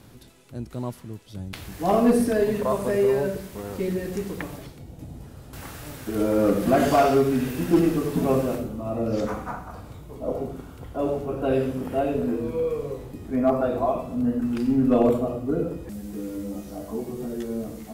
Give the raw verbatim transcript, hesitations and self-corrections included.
عند كنافلو بزين waarom is jullie partij geen titel pakken? Blijkbaar wil de titel niet op toegang zetten, maar elke partij is een partij. Ik train altijd hard en nu wel wat gaat gebeuren. Ik hoop dat hij